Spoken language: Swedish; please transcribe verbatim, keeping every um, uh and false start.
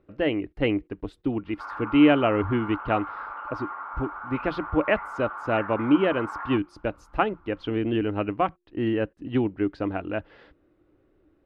tänkte på stordriftsfördelar och hur vi kan, alltså på, det kanske på ett sätt så här var mer en spjutspetstanke eftersom vi nyligen hade varit i ett jordbrukssamhälle.